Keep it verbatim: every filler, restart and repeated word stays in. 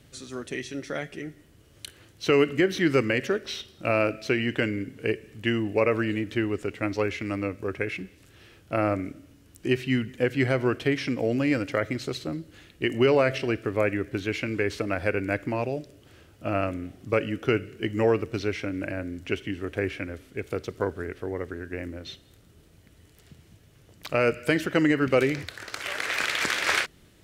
This is rotation tracking. So it gives you the matrix, uh, so you can do whatever you need to with the translation and the rotation. Um, if you if you have rotation only in the tracking system, it will actually provide you a position based on a head and neck model. Um, but you could ignore the position and just use rotation if, if that's appropriate for whatever your game is. Uh, thanks for coming, everybody.